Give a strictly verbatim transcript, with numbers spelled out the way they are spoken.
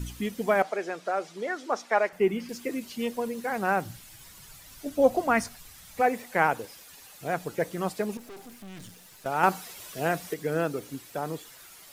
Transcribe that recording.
o espírito vai apresentar as mesmas características que ele tinha quando encarnado, um pouco mais clarificadas, né? Porque aqui nós temos o corpo físico, tá? É, pegando aqui que está nos,